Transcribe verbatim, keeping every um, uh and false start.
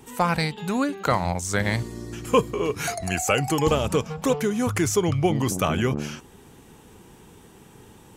fare due cose. Oh, oh, mi sento onorato, proprio io che sono un buon gustaio.